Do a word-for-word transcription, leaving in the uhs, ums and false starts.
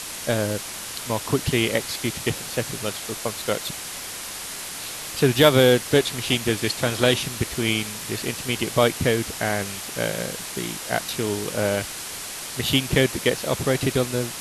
uh, more quickly execute a different set of logical constructs. So the Java virtual machine does this translation between this intermediate bytecode and uh, the actual uh, machine code that gets operated on the